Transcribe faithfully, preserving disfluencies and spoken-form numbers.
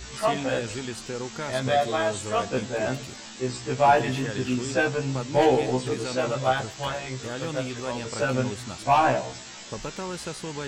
Сильная жилистая рука схватила золотые кубки. Is divided into the seven bowls, or the seven last planks, or the seven vials. Попыталась освободить